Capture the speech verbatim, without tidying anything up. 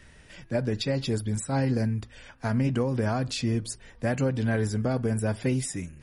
that the church has been silent amid all the hardships that ordinary Zimbabweans are facing.